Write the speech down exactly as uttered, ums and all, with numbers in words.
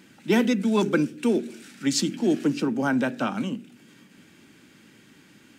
Dia ada dua bentuk risiko pencerobohan data ni.